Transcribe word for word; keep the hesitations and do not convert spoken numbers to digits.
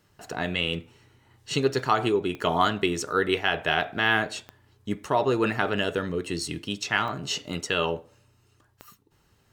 I mean, Shingo Takagi will be gone, but he's already had that match. You probably wouldn't have another Mochizuki challenge until